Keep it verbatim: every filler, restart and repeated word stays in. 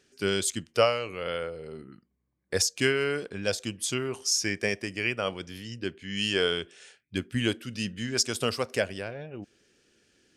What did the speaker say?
Heu, sculpteur, heu, est-ce que la sculpture s'est intégrée dans votre vie depuis, heu, depuis le tout début? Est-ce que c'est un choix de carrière ou